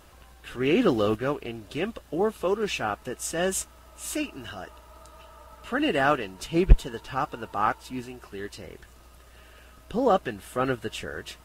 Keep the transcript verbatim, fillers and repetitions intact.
Create a logo in GIMP or Photoshop that says Satan Hut. Print it out and tape it to the top of the box using clear tape. Pull up in front of the church